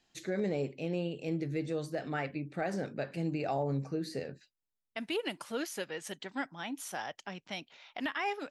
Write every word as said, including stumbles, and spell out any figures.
discriminate any individuals that might be present, but can be all inclusive. And being inclusive is a different mindset, I think. And I